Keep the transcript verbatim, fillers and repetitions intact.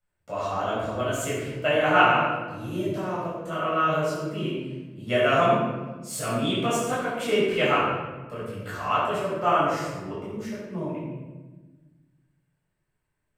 उपहारभवनस्य भित्तयः एतावत् तरलाः सन्ति यदहं समीपस्थकक्षेभ्यः प्रतिघातशब्दान् श्रोतुं शक्नोमि।